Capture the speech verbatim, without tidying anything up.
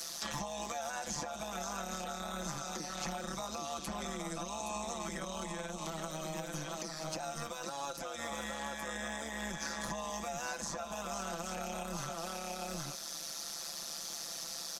خواب هر شب کربلا توی رویای من، کربلا توی خواب هر شب.